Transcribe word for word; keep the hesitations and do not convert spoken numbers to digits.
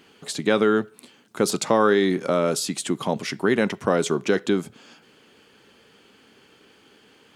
Together, Kasatari uh, seeks to accomplish a great enterprise or objective.